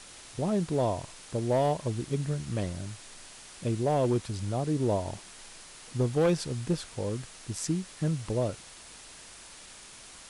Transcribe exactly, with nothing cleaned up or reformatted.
Blind law, the law of the ignorant man, a law which is not a law, the voice of discord, deceit, and blood.